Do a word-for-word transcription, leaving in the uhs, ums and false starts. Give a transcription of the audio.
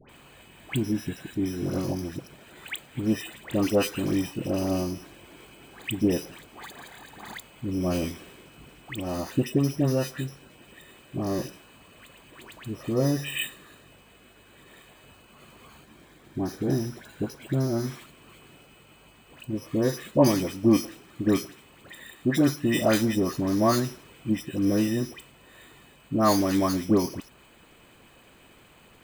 This is easy, uh, this transaction is um, get in my uh, history transactions. Now refresh. My friend, just turn. Refresh. Oh my god, good, good. You can see I withdraw my money. It's amazing. Now my money goes.